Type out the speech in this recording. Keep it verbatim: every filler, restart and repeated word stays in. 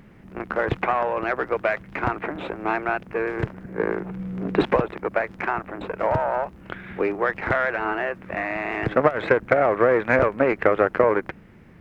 And of course, Powell will never go back to conference, and I'm not uh, uh, disposed to go back to conference at all. We worked hard on it, and... Somebody said Powell's raising hell at me because I called it